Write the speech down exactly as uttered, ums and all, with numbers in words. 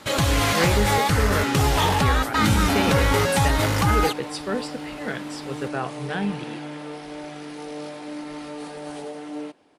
Greatest authority stated that the date of its first appearance was about ninety